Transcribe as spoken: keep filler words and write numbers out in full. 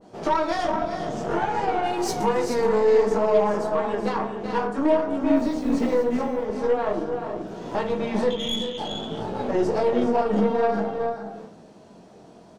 Try again. Spring it is, alright, spring it. Now, now, do we have any musicians here in the audience today? Any music? Is anyone here